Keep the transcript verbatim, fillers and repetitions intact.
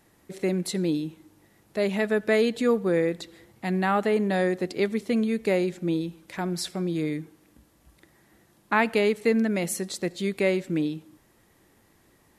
gave them to me. They have obeyed your word, and now they know that everything you gave me comes from you. I gave them the message that you gave me.